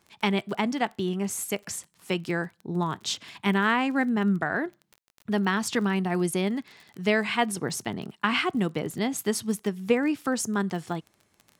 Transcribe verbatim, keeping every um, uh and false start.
And it ended up being a six-figure launch. And I remember the mastermind I was in, their heads were spinning. I had no business. This was the very first month of like